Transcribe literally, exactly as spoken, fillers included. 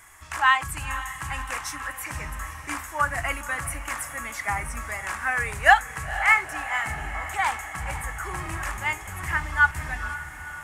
Fly to you and get you a ticket before the early bird tickets finish, guys. You better hurry up and D M me, okay? It's a cool new event. It's coming up. We're gonna